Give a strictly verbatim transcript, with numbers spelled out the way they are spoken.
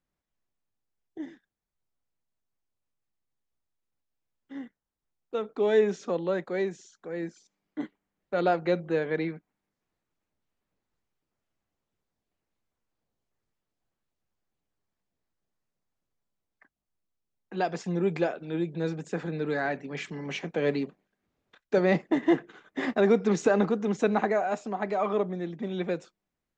طب كويس والله، كويس كويس. لا لا بجد غريب. لا بس النرويج، لا النرويج ناس بتسافر النرويج عادي، مش مش حته غريبه. تمام. انا كنت مست... انا كنت مستني حاجه، اسمع حاجه اغرب من الاثنين اللي فاتوا.